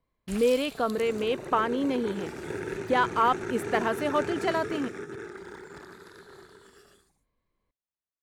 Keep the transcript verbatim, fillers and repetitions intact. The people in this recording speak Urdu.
میرے کمرے میں پانی نہیں ہے! کیا آپ اس طرح سے ہوٹل چلاتے ہیں؟